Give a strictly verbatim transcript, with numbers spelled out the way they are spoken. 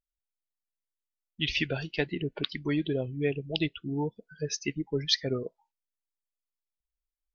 Il fit barricader le petit boyau de la ruelle Mondétour, resté libre jusqu'alors.